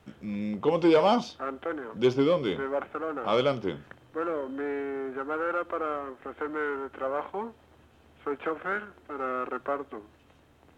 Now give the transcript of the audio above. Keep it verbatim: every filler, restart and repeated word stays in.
¿Cómo te llamas? Antonio. ¿Desde dónde? De Barcelona. Adelante. Bueno, mi llamada era para ofrecerme trabajo. Soy chofer para reparto.